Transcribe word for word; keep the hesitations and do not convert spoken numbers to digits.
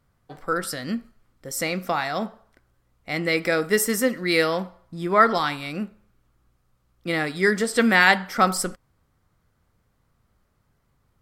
person, the same file, and they go, this isn't real, you are lying, you know, you're just a mad Trump supporter.